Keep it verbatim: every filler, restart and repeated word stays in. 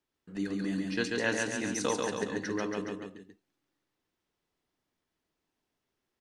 the old man, just as he himself had been interrupted.